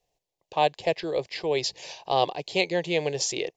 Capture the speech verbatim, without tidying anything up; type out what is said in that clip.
podcatcher of choice. Um, I can't guarantee I'm going to see it.